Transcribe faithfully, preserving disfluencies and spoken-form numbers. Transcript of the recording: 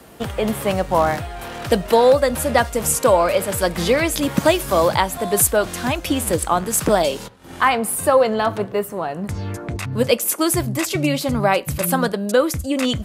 in Singapore. The bold and seductive store is as luxuriously playful as the bespoke timepieces on display. I am so in love with this one. With exclusive distribution rights for some of the most unique